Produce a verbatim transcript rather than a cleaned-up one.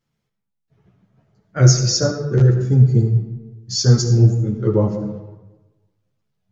As he sat there thinking, he sensed movement above him.